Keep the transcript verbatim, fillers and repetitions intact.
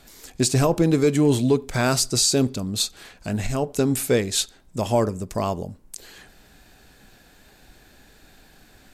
is to help individuals look past the symptoms and help them face the heart of the problem.